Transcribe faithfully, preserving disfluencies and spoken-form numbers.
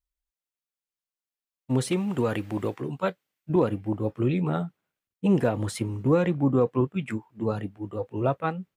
musim dua ribu dua puluh empat dua ribu dua puluh lima hingga musim dua ribu dua puluh tujuh dua ribu dua puluh delapan